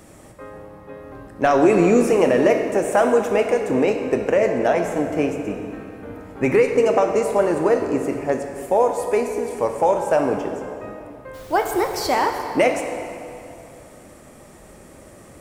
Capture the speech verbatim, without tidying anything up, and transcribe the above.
Now we're using an Electa sandwich maker to make the bread nice and tasty. The great thing about this one as well is it has four spaces for four sandwiches. What's next, Chef? Next,